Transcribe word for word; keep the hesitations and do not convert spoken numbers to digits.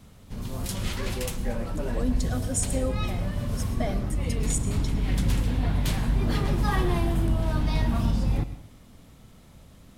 The point of the steel pen was bent to a stitch hand.